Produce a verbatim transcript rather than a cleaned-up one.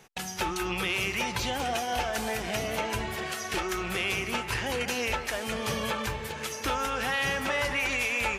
तू मेरी जान है, तू मेरी धड़कन, तू है मेरी